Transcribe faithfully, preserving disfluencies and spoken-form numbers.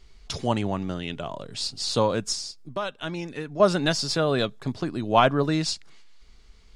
twenty-one million dollars. So it's, but I mean, it wasn't necessarily a completely wide release.